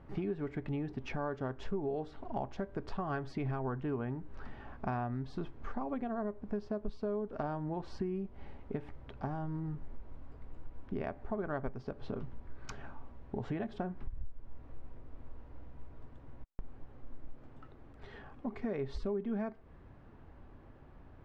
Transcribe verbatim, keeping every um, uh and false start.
fuse which we can use to charge our tools. I'll check the time, see how we're doing. Um, this is probably going to wrap up with this episode. Um, we'll see if, um, yeah, probably going to wrap up this episode. We'll see you next time. Okay, so we do have